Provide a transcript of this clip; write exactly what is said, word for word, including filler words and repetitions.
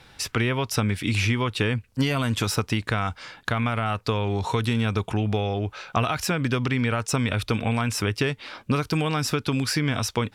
sprievodcami v ich živote, nie len čo sa týka kamarátov, chodenia do klubov, ale ak chceme byť dobrými radcami aj v tom online svete, no tak tomu online svetu musíme aspoň